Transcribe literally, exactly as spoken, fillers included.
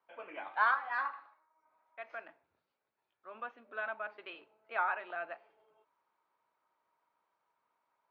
பண்ணுங்க. ஆ ஆ கட் பண்ணு. ரொம்ப சிம்பிளான பர்த்டே, யாரும் இல்லாத.